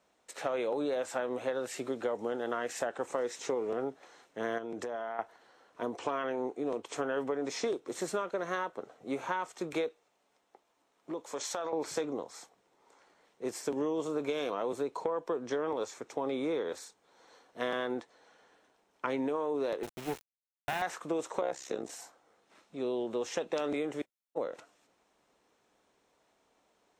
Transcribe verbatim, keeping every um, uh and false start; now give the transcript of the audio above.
tell you, oh yes, I'm head of the secret government and I sacrifice children and uh, I'm planning, you know, to turn everybody into sheep. It's just not going to happen. You have to get, look for subtle signals. It's the rules of the game. I was a corporate journalist for twenty years, and I know that if you ask those questions, you'll they'll shut down the interview somewhere.